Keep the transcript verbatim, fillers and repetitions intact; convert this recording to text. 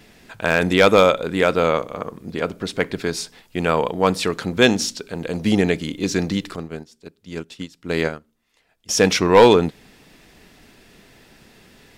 And the other, the other, um, the other perspective is, you know, once you're convinced, and, and Wien Energie is indeed convinced that D L Ts play an essential role in